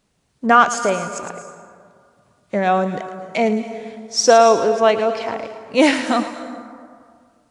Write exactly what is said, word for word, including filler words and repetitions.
not stay inside, you know, and, and so it was like, okay, you know,